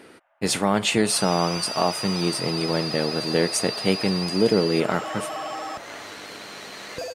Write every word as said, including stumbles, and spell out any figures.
His raunchier songs often use innuendo with lyrics that taken literally are perfect.